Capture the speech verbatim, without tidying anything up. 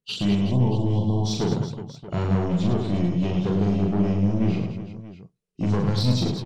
Что я не думал ни одного слова, а на аудиофе я никогда его более не увижу. И вообразите,